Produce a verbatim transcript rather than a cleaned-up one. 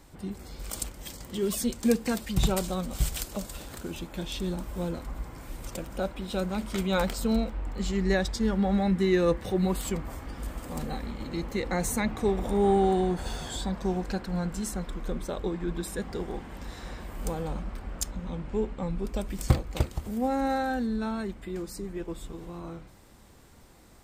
J'ai aussi le tapis de jardin là, hop, que j'ai caché là, voilà. Le tapis de jardin qui vient Action, je l'ai acheté au moment des euh, promotions. Voilà, il était à cinq euros quatre-vingt-dix, un truc comme ça, au lieu de sept euros. Voilà, un beau, un beau tapis de jardin. Voilà, et puis aussi il va recevoir